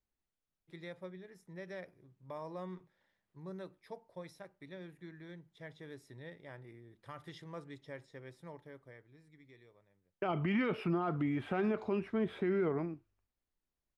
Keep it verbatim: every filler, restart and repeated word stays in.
şekilde yapabiliriz, ne de bağlamını çok koysak bile özgürlüğün çerçevesini, yani tartışılmaz bir çerçevesini ortaya koyabiliriz gibi geliyor bana Emre. Ya biliyorsun abi, seninle konuşmayı seviyorum.